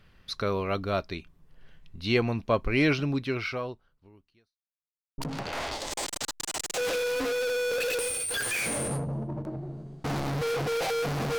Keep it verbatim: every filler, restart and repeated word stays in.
— сказал Рогатый. Демон по-прежнему держал в руке...